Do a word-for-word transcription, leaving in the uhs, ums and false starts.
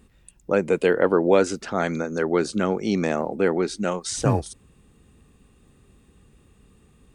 like that there ever was a time then there was no email, there was no cell phone.